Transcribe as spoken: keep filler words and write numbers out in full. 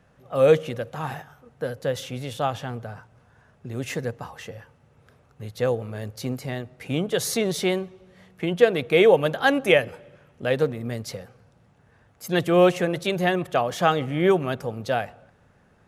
儿子的大的在十字架上的流出的宝血，你叫我们今天凭着信心，凭着你给我们的恩典来到你的面前。现在主，求你今天早上与我们同在，